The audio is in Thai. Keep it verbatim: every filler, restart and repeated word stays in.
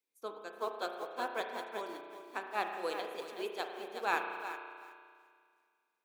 ส่งผลกระทบต่อสุขภาพประชาชนทั้งการป่วยและเสียชีวิตจากพิษสุรา